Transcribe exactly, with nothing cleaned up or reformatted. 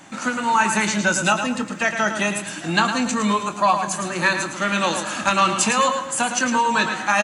Criminalization does nothing to protect our kids, nothing to remove the profits from the hands of criminals. And until such a moment as